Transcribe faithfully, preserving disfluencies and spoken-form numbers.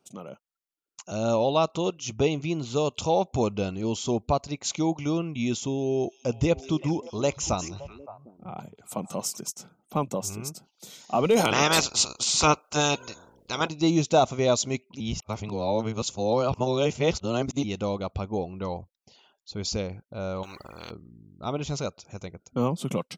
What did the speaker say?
Uh, olá a todos, bem-vindos ao Travpodden. Eu sou Patrik Skoglund, eu sou adepto do Leksand. Ah, fantastiskt, fantastiskt. Mm. Ja, men det är Nej, men så, så att ja, men det är just därför vi är så mycket i straffingård. Vi var svåra att man är i festen är tio dagar per gång då. Så vi ser uh, om uh, ja, men det känns rätt helt enkelt. Ja, såklart.